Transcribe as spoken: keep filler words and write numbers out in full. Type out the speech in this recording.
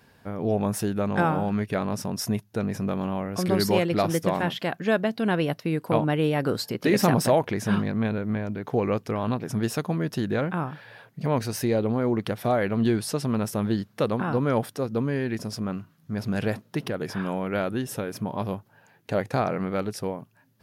uh, ovansidan och, ja. och mycket annat sånt. Snitten liksom, där man har skurit bort plast. Om de ser liksom lite färska. Rödbetorna vet vi ju kommer ja. i augusti till Det är ju samma sak liksom, med, med, med kolrötter och annat. Liksom. Vissa kommer ju tidigare. Ja. Det kan man också se, de har ju olika färger. De ljusa som är nästan vita, de, ja. de är ofta, de är ju liksom som en, mer som en rättika liksom, och rädisar i små, alltså karaktärer med väldigt så